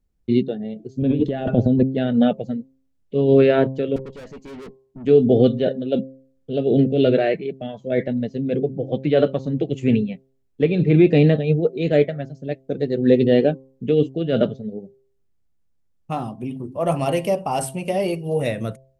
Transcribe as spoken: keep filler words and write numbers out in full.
ये तो है, इसमें भी क्या पसंद क्या नापसंद। तो यार चलो कुछ ऐसी चीज जो बहुत ज्या- मतलब मतलब उनको लग रहा है कि ये पांच सौ आइटम में से मेरे को बहुत ही ज्यादा पसंद तो कुछ भी नहीं है, लेकिन फिर भी कहीं ना कहीं वो एक आइटम ऐसा सेलेक्ट करके जरूर लेके जाएगा जो उसको ज्यादा पसंद होगा। हाँ बिल्कुल। और हमारे क्या है, पास में क्या है, एक वो है मतलब